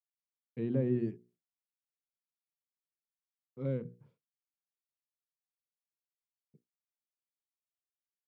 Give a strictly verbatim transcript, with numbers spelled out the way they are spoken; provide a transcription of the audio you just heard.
Et là et ouais.